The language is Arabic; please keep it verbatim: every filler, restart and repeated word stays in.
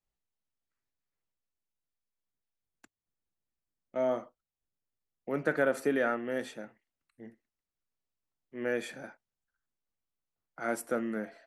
اه. وانت كرفت لي يا عم، ماشي. ماشي. هستناك.